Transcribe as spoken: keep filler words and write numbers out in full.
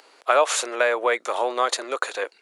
I often lay awake the whole night and look at it.